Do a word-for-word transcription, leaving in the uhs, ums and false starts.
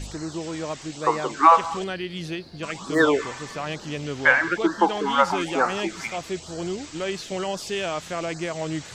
C'est le jour où il n'y aura plus de Vaillard, qui retourne à l'Elysée directement. Quoi. Ça sert à rien qu'ils viennent me voir. Quoi qu'il en dise, il n'y a rien qui sera fait pour nous. Là, ils sont lancés à faire la guerre en Ukraine.